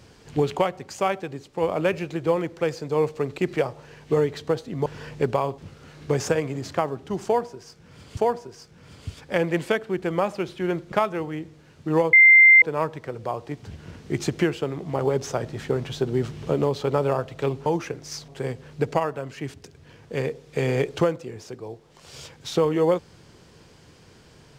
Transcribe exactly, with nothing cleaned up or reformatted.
was quite excited. It's pro allegedly the only place in the whole of Principia where he expressed emotion about, by saying he discovered two forces. forces. And in fact, with a master's student, Calder, we, we wrote an article about it. It appears on my website if you're interested. We've, and also another article, Oceans, the, the paradigm shift uh, uh, twenty years ago. So you're welcome.